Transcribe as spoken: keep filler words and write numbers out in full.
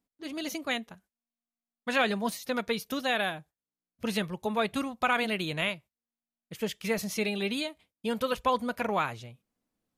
dois mil e cinquenta. Mas olha, um bom sistema para isso tudo era, por exemplo, o comboio turbo parava em Leiria, não é? As pessoas que quisessem ser em Leiria iam todas para a última carruagem.